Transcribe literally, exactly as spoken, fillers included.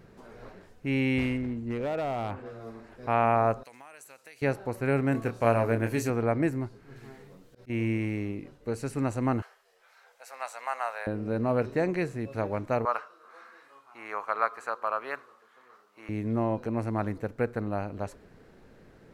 y llegar a, a tomar estrategias posteriormente para beneficio de la misma. Y pues es una semana, es una semana de, de no haber tianguis y pues aguantar vara. Y ojalá que sea para bien y no que no se malinterpreten la, las